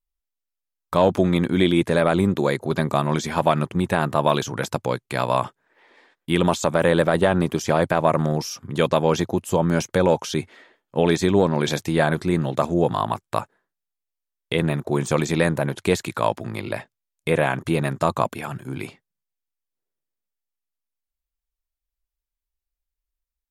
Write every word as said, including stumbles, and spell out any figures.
Kaupungin yliliitelevä lintu ei kuitenkaan olisi havainnut mitään tavallisuudesta poikkeavaa. Ilmassa väreilevä jännitys ja epävarmuus, jota voisi kutsua myös peloksi, olisi luonnollisesti jäänyt linnulta huomaamatta, ennen kuin se olisi lentänyt keskikaupungille erään pienen takapihan yli.